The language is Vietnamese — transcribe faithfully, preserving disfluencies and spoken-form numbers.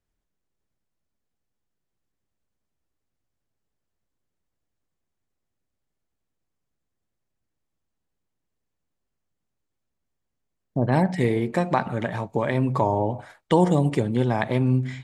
Thật ra thì các bạn ở đại học của em có tốt không? Kiểu như là em